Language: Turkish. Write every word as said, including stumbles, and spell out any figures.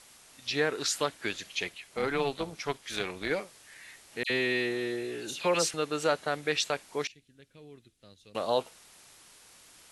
ciğer ıslak gözükecek. Öyle oldu mu çok güzel oluyor. Ee, sonrasında da zaten beş dakika o şekilde kavurduktan sonra alt